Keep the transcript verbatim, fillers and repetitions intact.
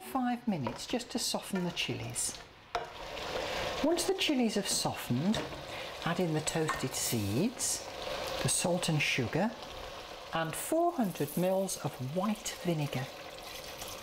five minutes just to soften the chilies. Once the chilies have softened, add in the toasted seeds, the salt and sugar, and four hundred mils of white vinegar.